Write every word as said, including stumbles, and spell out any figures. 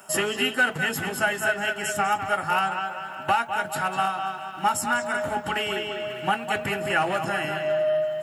शिव जी कर वेशभूषा ऐसा है कि सांप कर हार, बाघ कर छाला, मसना कर खोपड़ी मन के पिन आवत है।